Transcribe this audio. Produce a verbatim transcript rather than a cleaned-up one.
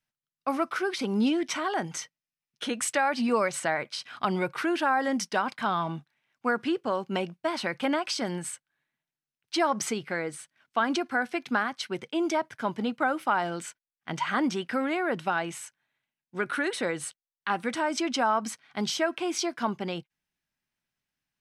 or recruiting new talent? Kickstart your search on recruit ireland dot com, where people make better connections. Job seekers, find your perfect match with in-depth company profiles and handy career advice. Recruiters, advertise your jobs and showcase your company